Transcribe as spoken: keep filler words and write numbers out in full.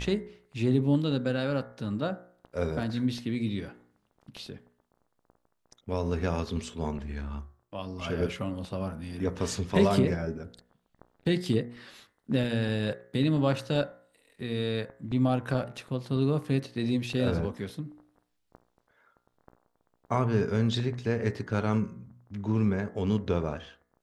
şey. Jelibon'da da beraber attığında Evet. bence mis gibi gidiyor ikisi. Vallahi ağzım sulandı ya. Vallahi ya Şöyle şu an olsa var diyelim. yapasın falan Peki, geldi. peki eee, benim o başta eee, bir marka çikolatalı gofret dediğim şeye nasıl Evet. bakıyorsun? Abi öncelikle Eti Karam Gurme onu döver.